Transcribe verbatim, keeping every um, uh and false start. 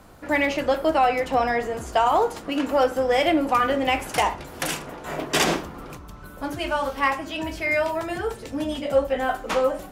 Your printer should look with all your toners installed. We can close the lid and move on to the next step. Once we have all the packaging material removed, we need to open up both